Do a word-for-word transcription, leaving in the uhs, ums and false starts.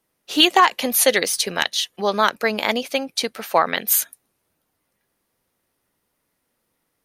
He that considers too much will not bring anything to performance.